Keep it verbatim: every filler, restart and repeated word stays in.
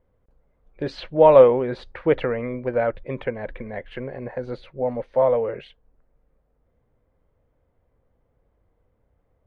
This swallow is twittering without internet connection and has a swarm of followers.